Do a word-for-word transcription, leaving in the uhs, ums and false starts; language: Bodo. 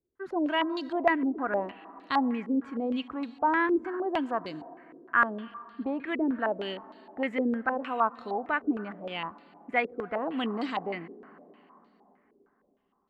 संग्रानि गोदान महरा आं मिजिंथिनायनिख्रुइ बांसिन मोजां जादों। आं बे गोदानब्लाबो गोजोन बारहावाखौ बाख्नायनो हाया, जायखौ दा मोननो हादों।